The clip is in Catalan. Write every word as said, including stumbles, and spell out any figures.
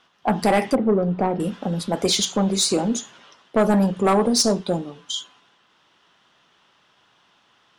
Amb caràcter voluntari, en les mateixes condicions, poden incloure's autònoms.